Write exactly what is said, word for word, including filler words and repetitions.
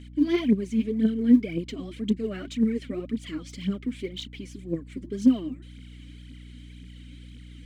The latter was even known one day to offer to go out to Ruth Roberts' house to help her finish a piece of work for the bazaar.